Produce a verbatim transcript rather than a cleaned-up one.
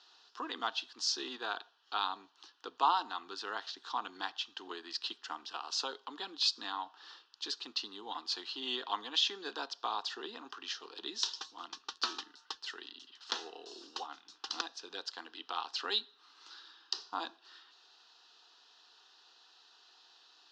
pretty much you can see that um, the bar numbers are actually kind of matching to where these kick drums are. So I'm going to just now just continue on. So here I'm going to assume that that's bar three, and I'm pretty sure that is. One, two, three, four, one. Right, so that's going to be bar three. Right.